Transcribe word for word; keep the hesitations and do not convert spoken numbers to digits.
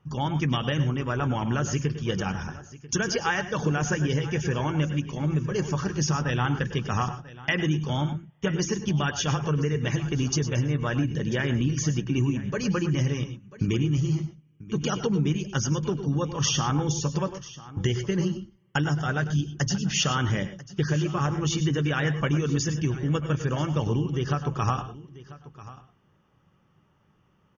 कौम के माबैन होने वाला मामला जिक्र किया जा रहा है। चुनांचे आयत का खुलासा यह है कि फिरौन ने अपनी कौम में बड़े फख्र के साथ ऐलान करके कहा, ऐ मेरी कौम, क्या मिस्र की बादशाहत और मेरे महल के नीचे बहने वाली दरियाए नील से निकली हुई बड़ी बड़ी नहरें मेरी नहीं है? तो क्या तुम मेरी अजमत और कुव्वत और शान सतवत देखते नहीं? अल्लाह ताला की अजीब शान है कि खलीफा हारून रशीद ने जब ये आयत पढ़ी और मिस्र की हुकूमत पर फिरौन का गुरूर देखा तो कहा